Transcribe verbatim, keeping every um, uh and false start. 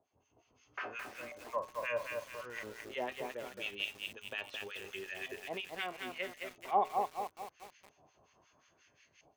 Yeah, I think that would be the, the best way to do that. Anytime we hit, oh, oh, oh, oh.